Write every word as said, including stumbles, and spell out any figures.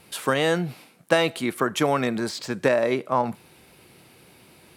Friend, thank you for joining us today on